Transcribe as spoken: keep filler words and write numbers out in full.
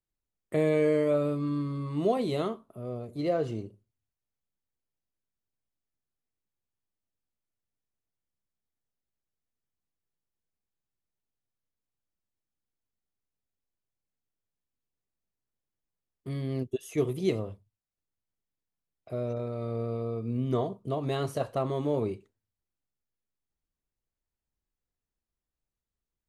Euh, moyen, euh, il est agile. Hmm, de survivre. Euh, non, non, mais à un certain moment, oui.